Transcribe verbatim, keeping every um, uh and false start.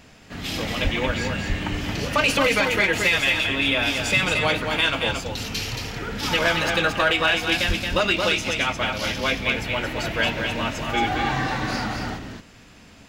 For one of yours. Funny story about Trader Sam, actually. Uh, Sam and his wife were cannibals. They were having this dinner party last weekend. Lovely place he's got, by the way. His wife made this wonderful spread. There's lots of food.